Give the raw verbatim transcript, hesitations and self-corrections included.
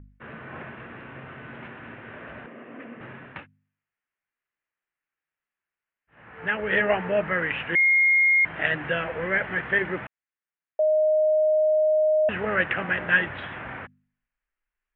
Now we're here on Mulberry Street, and uh, we're at my favorite. This is where I come at nights.